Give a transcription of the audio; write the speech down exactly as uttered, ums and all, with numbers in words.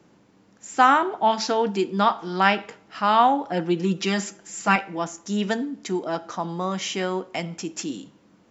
some also did not like how a religious site was given to a commercial entity